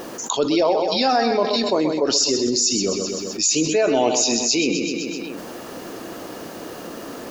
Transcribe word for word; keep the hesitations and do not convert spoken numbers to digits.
Hodiaŭ iajn motivojn por sia demisio. Vi simple anoncis ĝin.